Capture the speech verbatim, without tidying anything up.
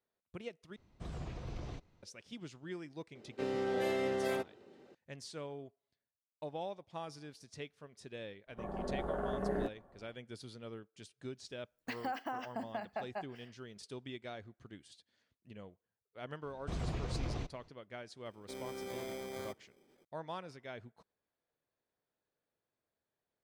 but he had three. Like he was really looking to get the ball inside. And so, of all the positives to take from today, I think you take Armand's play, because I think this was another just good step for, for Armand to play through an injury and still be a guy who produced. You know, I remember Archie's first season, he talked about guys who have a responsibility for production. Armand is a guy who